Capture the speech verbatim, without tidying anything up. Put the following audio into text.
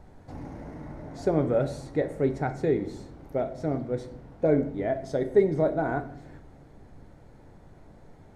Some of us get free tattoos, but some of us don't yet. So things like that